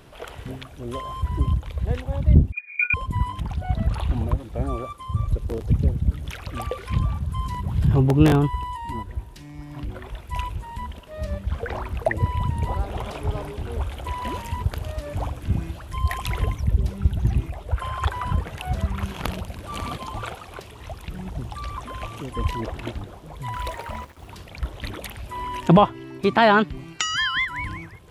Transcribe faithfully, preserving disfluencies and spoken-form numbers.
Wala. Dahil mo natin. Mayroon pa nga wala. Sa putik yan. Hubog na yun. Aba, hita yan.